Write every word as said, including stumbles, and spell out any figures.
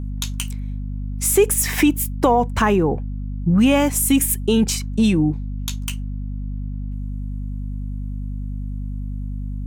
Six feet tall Tayo wear six inch heel.